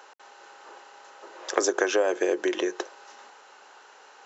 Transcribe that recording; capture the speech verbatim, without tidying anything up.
закажи авиабилет